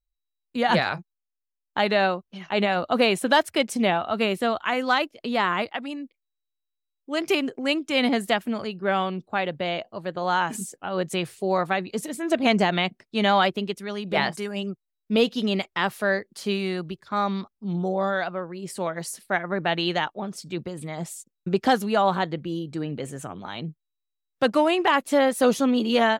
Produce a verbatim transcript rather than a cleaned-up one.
Yeah. Yeah. I know. Yeah. I know. Okay. So that's good to know. Okay. So I like, yeah, I, I mean, LinkedIn LinkedIn has definitely grown quite a bit over the last, I would say, four or five years since the pandemic. You know, I think it's really been yes. doing, making an effort to become more of a resource for everybody that wants to do business, because we all had to be doing business online. But going back to social media,